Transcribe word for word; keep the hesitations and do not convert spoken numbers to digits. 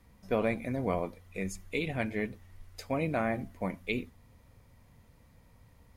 building in the world is eight hundred twenty-nine point eight